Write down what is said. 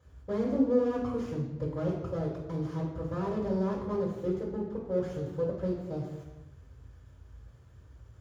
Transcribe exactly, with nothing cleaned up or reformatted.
Randall wore a cushion, the great cloak, and had provided a light one of suitable proportions for the princess.